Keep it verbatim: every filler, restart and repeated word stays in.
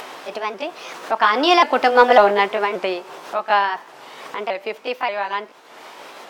ఎటువంటి ఒక అన్యుల కుటుంబంలో ఉన్నటువంటి ఒక అంటే ఫిఫ్టీ ఫైవ్ అలాంటి